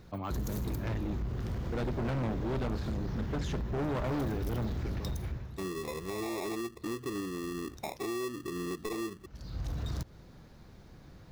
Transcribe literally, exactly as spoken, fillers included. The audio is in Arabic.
معاك البنك الاهلي، الفرقه دي كلها موجوده بس ما بتتنفسش بقوه قوي زي بيراميدز دلوقتي. هو انا ممكن اقول ان بيراميدز